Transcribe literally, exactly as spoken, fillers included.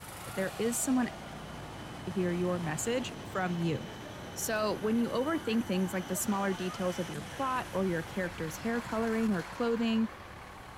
But there is someone to hear your message from you. So when you overthink things like the smaller details of your plot or your character's hair coloring or clothing,